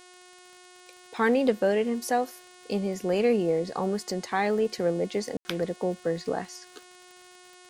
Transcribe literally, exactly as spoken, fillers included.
Parny devoted himself in his later years almost entirely to religious and political burlesque.